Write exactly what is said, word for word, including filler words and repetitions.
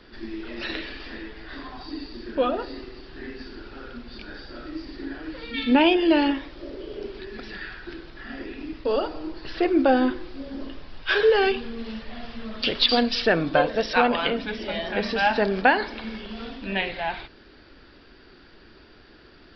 What? Nayla. What? Simba. Hello. Which one's Simba? This one, one is. This, yeah. This is Simba. Nayla.